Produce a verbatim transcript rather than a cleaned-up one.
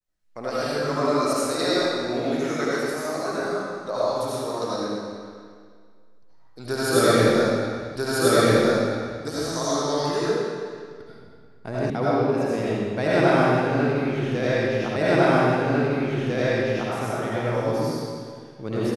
فانا فأنا شايف اللغة الأساسية وممكن تبقى جاهز تتعلمها، ده أه تدرس اللغة التعليمية. انت بالنسبة لك انت انت بالنسبة لك انت نفسك تتعلم لغة جديدة؟ انا اول اسباني، بعيدا عن ان انا الانجليش بتاعي مش بعيدا عن ان انا الانجليش بتاعي مش احسن حاجه خالص، ونفسي